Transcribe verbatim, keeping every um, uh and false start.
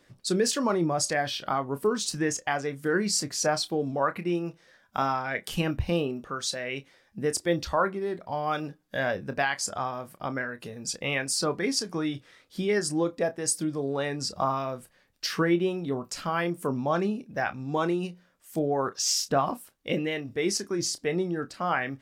So Mister Money Mustache uh, refers to this as a very successful marketing uh, campaign, per se, that's been targeted on uh, the backs of Americans. And so basically, he has looked at this through the lens of trading your time for money, that money for stuff, and then basically spending your time